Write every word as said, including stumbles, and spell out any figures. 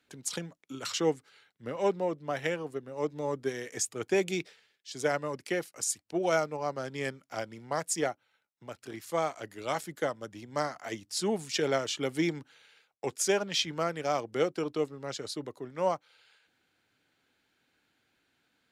אתם צריכים לחשוב מאוד מאוד מהר ומאוד מאוד אסטרטגי, שזה היה מאוד כיף, הסיפור היה נורא מעניין, האנימציה מטריפה, הגרפיקה מדהימה, העיצוב של השלבים, עוצר נשימה נראה הרבה יותר טוב ממה שעשו בקולנוע,